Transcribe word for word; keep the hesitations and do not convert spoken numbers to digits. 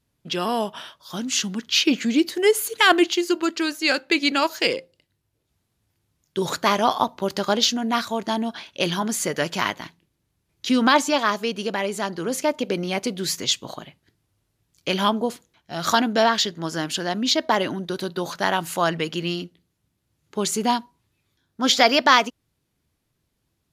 جا خانم شما چجوری تونستین همه چیزو با جزئیات بگین آخه؟ دخترها آب پرتقالشون رو نخوردن و الهامو صدا کردن. کیومرث یه قهوه دیگه برای زن درست کرد که به نیت دوستش بخوره. الهام گفت خانم ببخشید مزاحم شدم، میشه برای اون دوتا دخترم فال بگیرین؟ پرسیدم مشتری بعدی